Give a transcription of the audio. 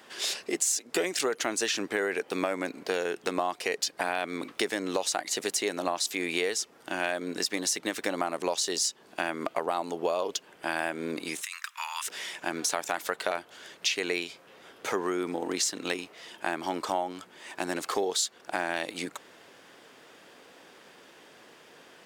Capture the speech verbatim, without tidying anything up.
It's going through a transition period at the moment, the, the market, um, given loss activity in the last few years. Um, there's been a significant amount of losses um, around the world. Um, you think of um, South Africa, Chile, Peru more recently, um, Hong Kong, and then of course uh, Ukraine.